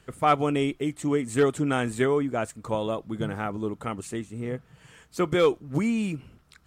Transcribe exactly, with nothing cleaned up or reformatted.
five one eight, eight two eight, zero two nine zero. You guys can call up. We're going to have a little conversation here. So, Bill, we